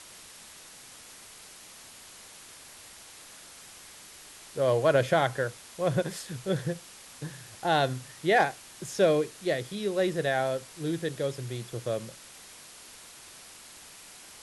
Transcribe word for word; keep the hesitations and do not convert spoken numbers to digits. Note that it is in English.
Oh, what a shocker. um, yeah. So yeah, he lays it out. Luthen goes and meets with him.